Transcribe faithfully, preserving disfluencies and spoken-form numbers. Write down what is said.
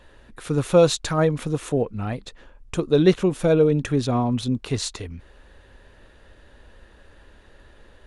for the first time for the fortnight, took the little fellow into his arms and kissed him.